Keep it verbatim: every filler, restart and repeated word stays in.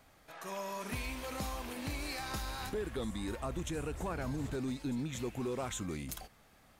Corim România. Bergambir aduce răcoarea muntelui în mijlocul orașului.